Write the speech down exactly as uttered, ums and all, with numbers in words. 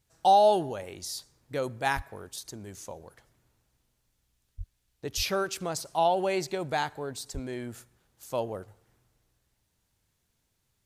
always go backwards to move forward. The church must always go backwards to move forward.